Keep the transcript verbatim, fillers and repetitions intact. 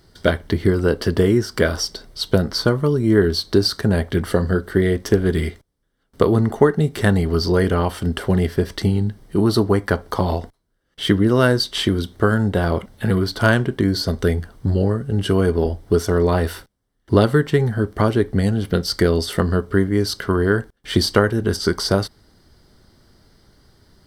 Expect to hear that today's guest spent several years disconnected from her creativity. But when Courtney Kenny was laid off in twenty fifteen, it was a wake-up call. She realized she was burned out and it was time to do something more enjoyable with her life. Leveraging her project management skills from her previous career, she started a successful